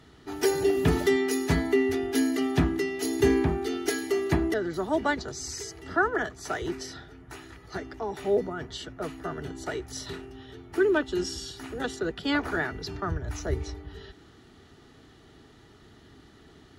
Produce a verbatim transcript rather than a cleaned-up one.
There's a whole bunch of permanent sites, like a whole bunch of permanent sites. Pretty much as the rest of the campground is permanent sites.